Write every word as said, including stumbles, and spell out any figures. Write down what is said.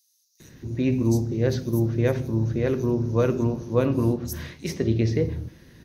P group, S group, F group, L group, वर group, one group, इस तरीके से